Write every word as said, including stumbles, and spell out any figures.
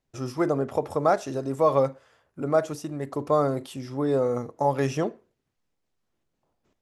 Je jouais dans mes propres matchs et j'allais voir euh, le match aussi de mes copains euh, qui jouaient euh, en région.